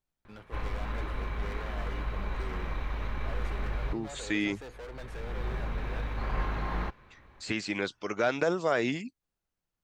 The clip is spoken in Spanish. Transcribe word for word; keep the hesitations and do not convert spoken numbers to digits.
No es propaganda, el que llega ahí como que a decirle, no, Uf, no, sí. regresa, se forma el Señor de la verdad. Sí, si no es por Gandalf ahí.